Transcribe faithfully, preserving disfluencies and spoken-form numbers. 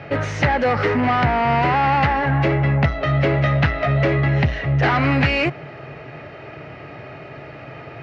До хмар, там